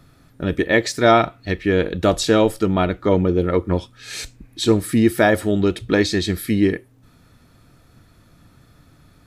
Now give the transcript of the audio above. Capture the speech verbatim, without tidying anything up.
Dan heb je extra, heb je datzelfde, maar dan komen er ook nog zo'n vierhonderd, vijfhonderd PlayStation vier